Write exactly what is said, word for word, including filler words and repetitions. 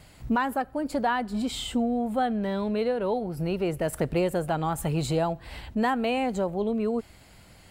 Mas a quantidade de chuva não melhorou os níveis das represas da nossa região. Na média, o volume útil